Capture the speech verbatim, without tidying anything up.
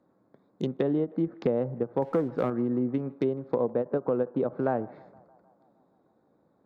In palliative care, the focus is on relieving pain for a better quality of life.